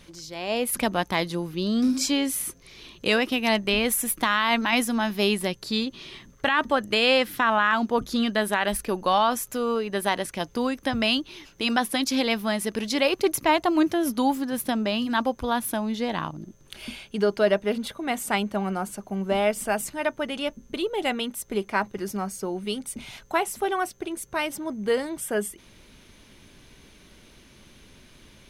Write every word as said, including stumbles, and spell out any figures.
tarde, Jéssica. Boa tarde, ouvintes. Eu é que agradeço estar mais uma vez aqui para poder falar um pouquinho das áreas que eu gosto e das áreas que atuo, e que também tem bastante relevância para o direito e desperta muitas dúvidas também na população em geral, né? E, doutora, para a gente começar, então, a nossa conversa, a senhora poderia primeiramente explicar para os nossos ouvintes quais foram as principais mudanças